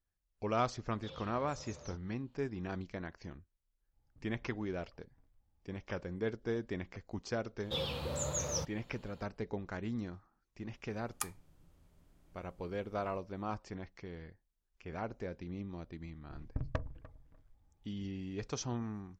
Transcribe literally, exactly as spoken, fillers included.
Hola, soy Francisco Navas y esto es Mente Dinámica en Acción. Tienes que cuidarte, tienes que atenderte, tienes que escucharte, tienes que tratarte con cariño, tienes que darte. Para poder dar a los demás tienes que, que darte a ti mismo, a ti misma antes. Y estos son